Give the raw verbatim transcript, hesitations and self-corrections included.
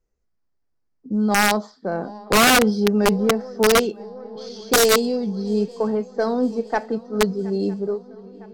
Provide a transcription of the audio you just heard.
Nossa, hoje o meu dia foi cheio de correção de capítulo de livro,